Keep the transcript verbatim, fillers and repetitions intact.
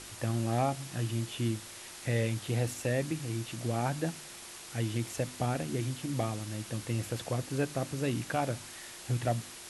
Então lá a gente, é, a gente recebe, a gente guarda, a gente separa e a gente embala, né? Então tem essas quatro etapas aí. Cara, eu, tra